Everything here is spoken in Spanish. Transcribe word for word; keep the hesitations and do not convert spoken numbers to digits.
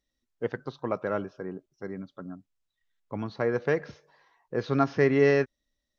Efectos colaterales sería, sería en español. Common Side Effects. Es una serie